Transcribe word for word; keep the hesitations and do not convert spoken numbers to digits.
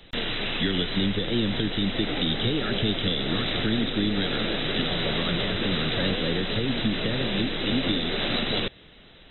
You're listening to A M thirteen sixty K R K K, Rock Springs, Green River, and also broadcasting on translator K two seven Loop T V.